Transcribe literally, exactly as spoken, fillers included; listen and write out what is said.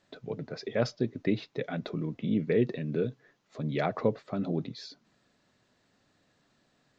wurde das erste Gedicht der Anthologie Weltende von Jacob van Hoddis.